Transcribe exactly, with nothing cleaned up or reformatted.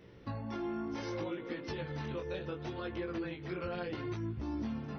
Сколько тех, кто этот лагерный край